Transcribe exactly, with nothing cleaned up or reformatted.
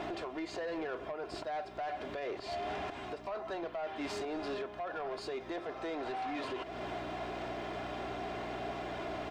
to resetting your opponent's stats back to base. The fun thing about these scenes is your partner will say different things if you use the